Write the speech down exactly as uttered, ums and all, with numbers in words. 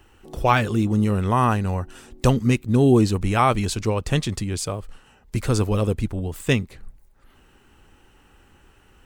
quietly when you're in line, or don't make noise or be obvious or draw attention to yourself because of what other people will think.